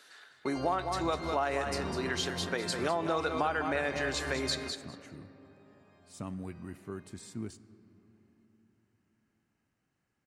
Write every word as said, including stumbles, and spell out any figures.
We want to apply it to the leadership space. We all know that modern managers face... It's not true. Some would refer to suicide.